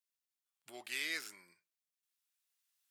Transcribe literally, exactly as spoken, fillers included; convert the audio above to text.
Vogesen